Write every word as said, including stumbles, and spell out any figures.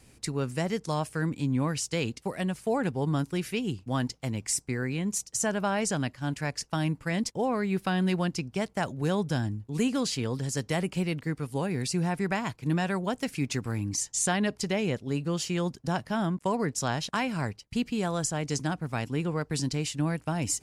to a vetted law firm in your state for an affordable monthly fee. Want an experienced set of eyes on a contract's fine print, or you finally want to get that will done? Legal Shield has a dedicated group of lawyers who have your back, no matter what the future brings. Sign up today at LegalShield.com forward slash iHeart. P P L S I does not provide legal representation or advice.